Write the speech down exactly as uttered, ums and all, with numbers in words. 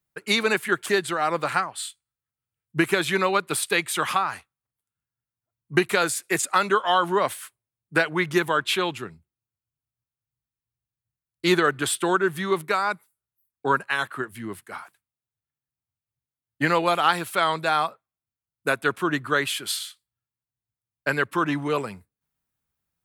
even if your kids are out of the house. Because you know what? The stakes are high. Because it's under our roof that we give our children either a distorted view of God or an accurate view of God. You know what? I have found out that they're pretty gracious and they're pretty willing